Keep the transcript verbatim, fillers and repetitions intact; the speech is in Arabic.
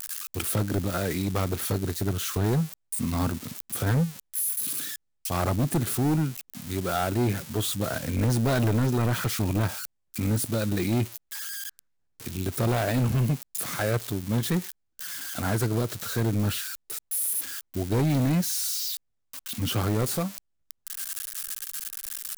والفجر بقى ايه بعد الفجر كده بشويه النهار، فاهم؟ فعربيه الفول بيبقى عليها، بص بقى الناس بقى اللي نازله رايحه شغلها، الناس بقى اللي ايه اللي طالع عينهم في حياتهم، ماشي؟ انا عايزك بقى تتخيل المشهد، وجاي ناس مشهيصه